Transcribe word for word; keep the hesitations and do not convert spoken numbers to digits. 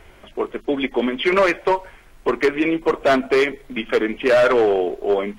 transporte público. Menciono esto porque es bien importante diferenciar o, o